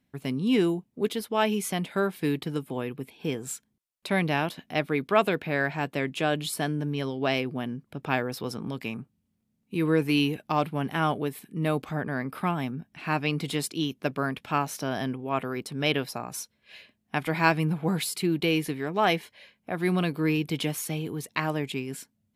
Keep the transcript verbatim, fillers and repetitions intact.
than you, which is why he sent her food to the void with his. Turned out, every brother pair had their judge send the meal away when Papyrus wasn't looking. You were the odd one out with no partner in crime, having to just eat the burnt pasta and watery tomato sauce. After having the worst two days of your life, everyone agreed to just say it was allergies.